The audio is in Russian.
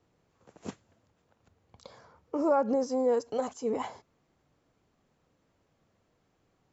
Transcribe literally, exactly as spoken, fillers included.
ладно извиняюсь на тебя